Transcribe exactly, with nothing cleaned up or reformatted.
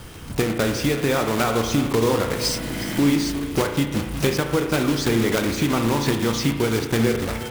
treinta y siete ha donado cinco dólares. Luis, Joaquín, esa puerta luce ilegalísima, no sé yo si puedes tenerla.